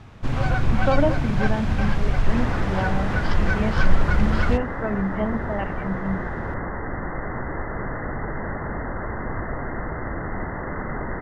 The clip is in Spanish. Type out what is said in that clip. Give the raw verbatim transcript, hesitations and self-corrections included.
Sus obras figuran en colecciones privadas, iglesias y museos provinciales de la Argentina.